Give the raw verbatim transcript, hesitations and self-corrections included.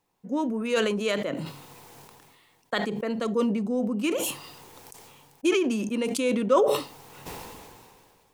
goobu wiyole njiyaten tati pentagone di goobu giri ɗiɗi ɗi ina keedi dow